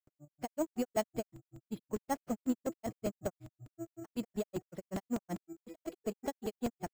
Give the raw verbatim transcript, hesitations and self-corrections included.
Kalau violarte, dificultad, conflicto, acento. Rápida vía y profesional no van. Esta experiencia sigue siendo